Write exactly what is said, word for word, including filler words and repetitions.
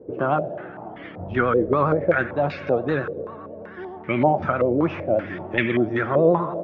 شب جایگاه اقدس داده و ما فراموش کردیم. امروزی ها